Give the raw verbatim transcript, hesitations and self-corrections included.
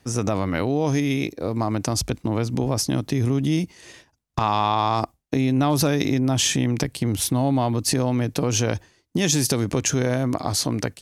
zadávame úlohy, máme tam spätnú väzbu vlastne od tých ľudí a naozaj našim takým snom alebo cieľom je to, že nie, že si to vypočujem a som taký